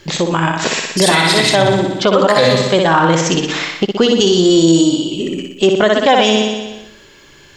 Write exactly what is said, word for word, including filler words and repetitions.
insomma grande, c'è un, c'è un okay. grosso ospedale, sì, e quindi e praticamente